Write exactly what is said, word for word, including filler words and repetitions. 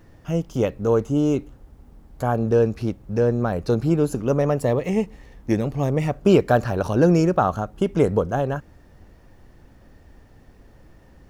ให้เกียรติโดยที่การเดินผิดเดินใหม่จนพี่รู้สึกเริ่มไม่มั่นใจว่าเอ๊ะหรือน้องพลอยไม่แฮปปี้กับการถ่ายละครเรื่องนี้หรือเปล่าครับพี่เปลี่ยนบทได้นะ